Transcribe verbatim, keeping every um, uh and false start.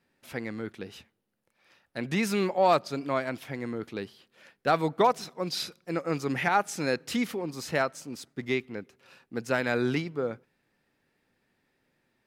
Neuanfänge möglich. An diesem Ort sind Neuanfänge möglich. Da, wo Gott uns in unserem Herzen, in der Tiefe unseres Herzens begegnet, mit seiner Liebe,